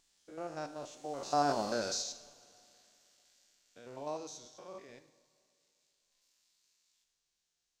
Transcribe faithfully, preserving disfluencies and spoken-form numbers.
We don't have much more time on this. And while this is cooking,